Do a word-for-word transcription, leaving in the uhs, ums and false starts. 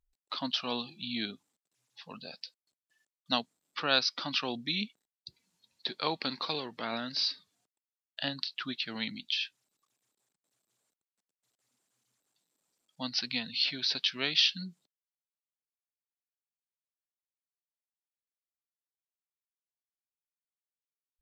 Control U for that. Now press Control B to open color balance and tweak your image. Once again, hue saturation,